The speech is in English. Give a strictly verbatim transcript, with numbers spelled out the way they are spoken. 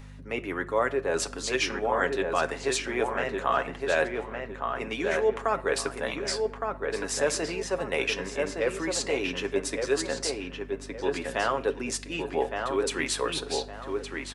may be regarded as a position warranted by the history of mankind that, in the usual progress of things, the necessities of a nation in every stage of its existence will be found at least equal to its resources.